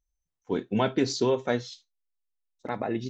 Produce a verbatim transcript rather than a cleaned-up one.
Foi. Uma pessoa faz trabalho de